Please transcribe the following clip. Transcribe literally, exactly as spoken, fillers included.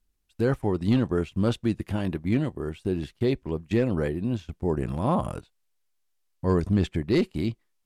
Therefore, the universe must be the kind of universe that is capable of generating and supporting laws. Or with Mister Dickey,